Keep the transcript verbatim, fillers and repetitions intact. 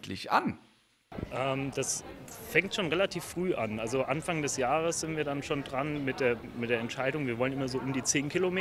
eigentlich an? Ähm, das fängt schon relativ früh an. Also Anfang des Jahres sind wir dann schon dran mit der, mit der Entscheidung, wir wollen immer so um die zehn Kilometer.